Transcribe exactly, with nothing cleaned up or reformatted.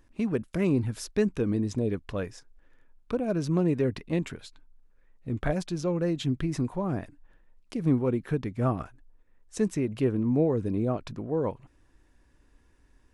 He would fain have spent them in his native place, put out his money there to interest, and passed his old age in peace and quiet, giving what he could to God, since he had given more than he ought to the world.